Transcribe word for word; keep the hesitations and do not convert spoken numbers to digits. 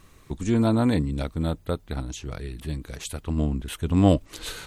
ろくじゅうななねんに亡くなったって話は前回したと思うんですけども、